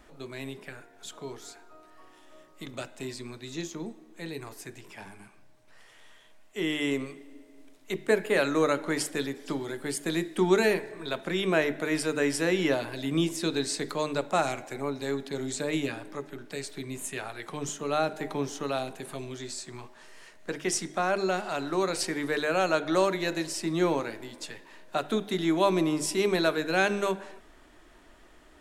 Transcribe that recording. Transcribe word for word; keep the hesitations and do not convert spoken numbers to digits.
Domenica scorsa, il battesimo di Gesù e le nozze di Cana. E, e perché allora queste letture? Queste letture, la prima è presa da Isaia, all'inizio del seconda parte, no? Il Deutero Isaia, proprio il testo iniziale, consolate, consolate, famosissimo, perché si parla, allora si rivelerà la gloria del Signore, dice, a tutti gli uomini insieme la vedranno